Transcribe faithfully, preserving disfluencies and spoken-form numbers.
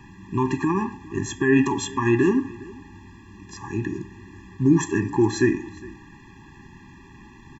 Nautica and Sperry Top Spider, Spider, Boost and Kosei.